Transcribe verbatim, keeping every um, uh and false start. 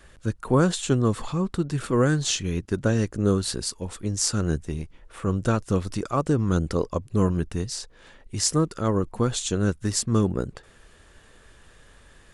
The question of how to differentiate the diagnosis of insanity from that of the other mental abnormities is not our question at this moment.